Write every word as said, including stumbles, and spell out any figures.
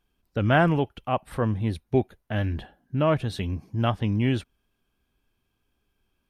The man looked up from his book and, noticing nothing newsworthy